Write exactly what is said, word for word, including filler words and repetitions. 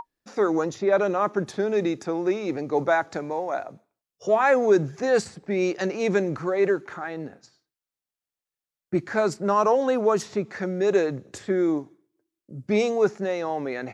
her when she had an opportunity to leave and go back to Moab? Why would this be an even greater kindness? Because not only was she committed to being with Naomi and